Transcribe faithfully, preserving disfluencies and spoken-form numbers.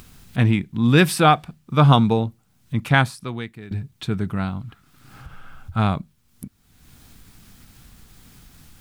and he lifts up the humble and casts the wicked to the ground. Uh,